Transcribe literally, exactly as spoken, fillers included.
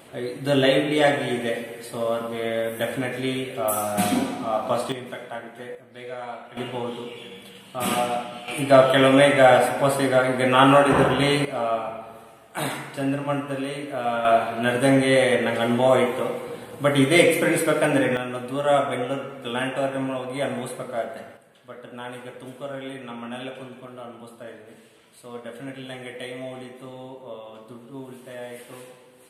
ಇದು ಲೈವ್ಲಿ ಆಗಿ ಇದೆ. ಸೊ ಅವ್ರಿಗೆ ಡೆಫಿನೆಟ್ಲಿ ಪಾಸಿಟಿವ್ ಇಂಪ್ಯಾಕ್ಟ್ ಆಗುತ್ತೆ, ಬೇಗ ಕಲಿಬಹುದು. ಈಗ ಕೆಲವೊಮ್ಮೆ ಈಗ ಸಪೋಸ್ ಈಗ ಈಗ ನಾನು ನೋಡಿದ್ರಲ್ಲಿ ಚಂದ್ರಮಂಡಲದಲ್ಲಿ ನಡೆದಂಗೆ ನಂಗೆ ಅನುಭವ ಇತ್ತು. ಬಟ್ ಇದೇ ಎಕ್ಸ್ಪೀರಿಯನ್ಸ್ ಬೇಕಂದ್ರೆ ನಾನು ದೂರ ಬೆಂಗಳೂರು ಪ್ಲಾನೆಟೋರಿಯಂ ಹೋಗಿ ಅನುಭವಿಸ್ಬೇಕಾಗತ್ತೆ. ಬಟ್ ನಾನೀಗ ತುಮಕೂರಲ್ಲಿ ನಮ್ಮ ಮನೆಯಲ್ಲೇ ಕುಂತ್ಕೊಂಡು ಅನುಭವಿಸ್ತಾ ಇದ್ದೀನಿ. ಸೊ ಡೆಫಿನೆಟ್ಲಿ ನನಗೆ ಟೈಮ್ ಉಳಿತು, ದುಡ್ಡು ಉಳಿತಾಯ ಆಯಿತು,